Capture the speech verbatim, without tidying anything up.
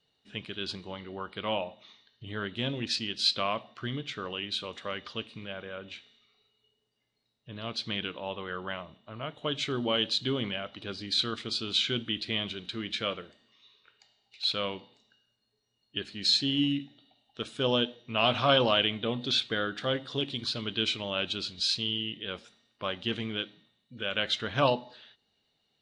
think it isn't going to work at all. And here again we see it stopped prematurely, so I'll try clicking that edge. And now it's made it all the way around. I'm not quite sure why it's doing that, because these surfaces should be tangent to each other. So if you see the fillet not highlighting, don't despair. Try clicking some additional edges and see if by giving that, that extra help